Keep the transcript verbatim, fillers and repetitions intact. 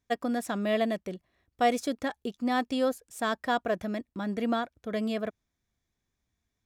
നടക്കുന്ന സമ്മേളനത്തിൽ പരിശുദ്ധ ഇഗ്നാത്തിയോസ് സാഖാ പ്രഥമൻ മന്ത്രിമാർ തുടങ്ങിയവർ